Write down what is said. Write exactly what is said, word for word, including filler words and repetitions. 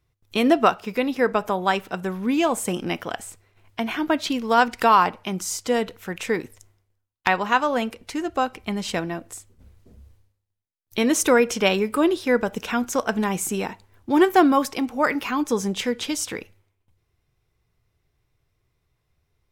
In the book, you're going to hear about the life of the real Saint Nicholas and how much he loved God and stood for truth. I will have a link to the book in the show notes. In the story today, you're going to hear about the Council of Nicaea, one of the most important councils in church history.